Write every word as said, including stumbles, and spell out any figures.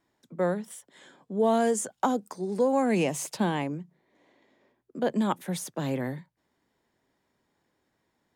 birth was a glorious time, but not for Spider.